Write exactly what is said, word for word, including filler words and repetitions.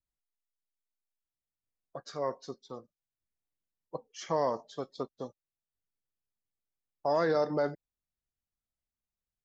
अच्छा अच्छा अच्छा अच्छा अच्छा अच्छा अच्छा। हाँ यार मैं भी।